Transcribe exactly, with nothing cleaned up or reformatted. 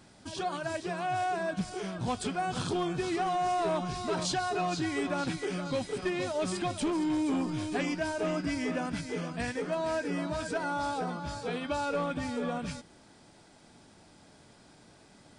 شارگت خاطر خوندی یا محشر رو دیدن گفتی اسکا تو حیدر رو دیدن انگاری بازم خیبر رو دیدن